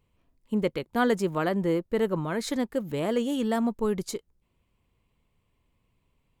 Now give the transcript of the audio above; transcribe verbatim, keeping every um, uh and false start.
இந்த டெக்னாலஜி வளர்ந்து பிறகு மனுஷனுக்கு வேலையே இல்லாம போயிடுச்சு.